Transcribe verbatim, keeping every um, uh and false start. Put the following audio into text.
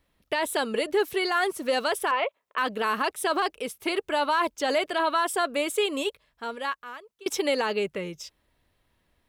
एकटा समृद्ध फ्रीलांस व्यवसाय आ ग्राहकसभक स्थिर प्रवाह चलैत रहबासँ बेसी नीक हमरा आन किछु नहि लगैत अछि।